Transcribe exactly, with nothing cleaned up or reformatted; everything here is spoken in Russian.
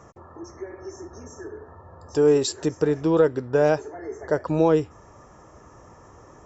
то есть ты придурок да как мой